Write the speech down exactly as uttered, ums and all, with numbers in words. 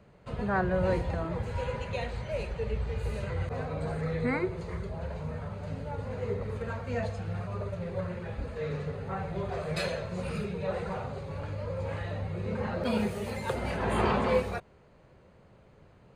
ভালো হইতো। হুম